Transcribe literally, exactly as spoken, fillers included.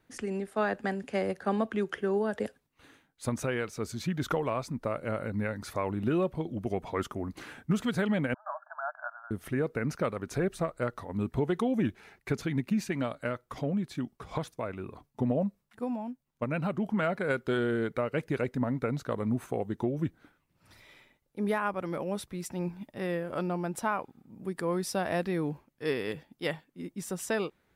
linje for, at man kan komme og blive klogere der. Sådan sagde altså Cecilie Skov Larsen, der er ernæringsfaglig leder på Ubberup Højskole. Nu skal vi tale med en anden. Flere danskere, der vil tabe sig, er kommet på Wegovy. Katrine Giesinger er kognitiv kostvejleder. Godmorgen. Godmorgen. Hvordan har du kunnet mærke, at øh, der er rigtig, rigtig mange danskere, der nu får Wegovy? Jamen, jeg arbejder med overspisning, øh, og når man tager Wegovy, så er det jo øh, ja, i, i sig selv